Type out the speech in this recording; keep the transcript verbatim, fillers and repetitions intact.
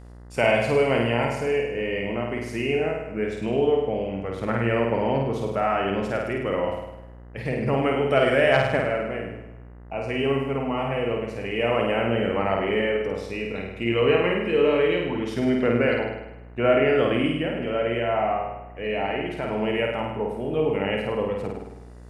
O sea, eso de bañarse en una piscina, desnudo, con personas que yo no conozco, eso está, yo no sé a ti, pero no me gusta la idea realmente. Así que yo prefiero más eh, lo que sería bañarme en el mar abierto, así, tranquilo. Obviamente yo lo haría porque yo soy muy pendejo. Yo lo haría en la orilla, yo lo haría eh, ahí, o sea, no me iría tan profundo porque nadie sabe lo que se